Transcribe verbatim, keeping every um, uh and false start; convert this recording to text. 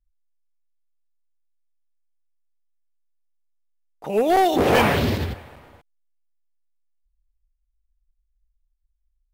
貢献